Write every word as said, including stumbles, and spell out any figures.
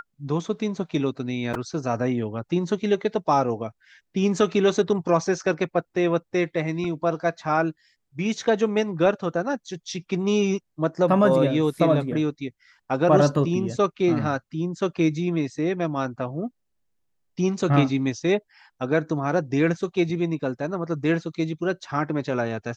दो सौ तीन सौ किलो तो नहीं यार, उससे ज्यादा ही होगा, तीन सौ किलो के तो पार होगा। तीन सौ किलो से तुम प्रोसेस करके पत्ते वत्ते टहनी ऊपर का छाल, बीच का जो मेन गर्थ होता है ना, जो चिकनी मतलब समझ अ, गया ये होती है, समझ लकड़ी गया। होती है। अगर उस परत होती तीन है। सौ के हाँ हाँ, तीन सौ केजी में से मैं मानता हूँ, तीन सौ हाँ केजी में से अगर तुम्हारा डेढ़ सौ केजी भी निकलता है ना, मतलब डेढ़ सौ केजी पूरा छांट में चला जाता है,